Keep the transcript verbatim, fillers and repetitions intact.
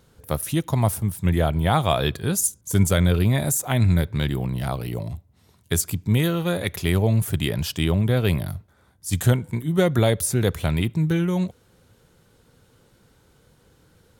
etwa vier Komma fünf Milliarden Jahre alt ist, sind seine Ringe erst hundert Millionen Jahre jung. Es gibt mehrere Erklärungen für die Entstehung der Ringe. Sie könnten Überbleibsel der Planetenbildung